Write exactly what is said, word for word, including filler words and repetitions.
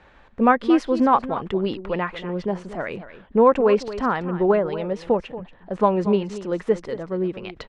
The Marquise was not one to weep when action was necessary, nor to waste time in bewailing a misfortune, as long as means still existed of relieving it.